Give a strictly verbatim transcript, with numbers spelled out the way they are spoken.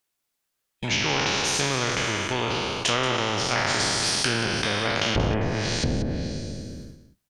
In short, similar to a bullet, gyros axis spin direction.